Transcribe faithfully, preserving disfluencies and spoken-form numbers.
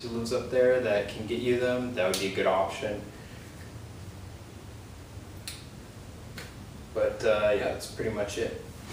who lives up there that can get you them, that would be a good option. But uh, yeah, that's pretty much it.